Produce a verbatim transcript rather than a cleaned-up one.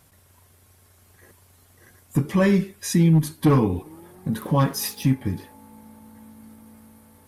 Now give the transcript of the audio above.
The play seemed dull and quite stupid.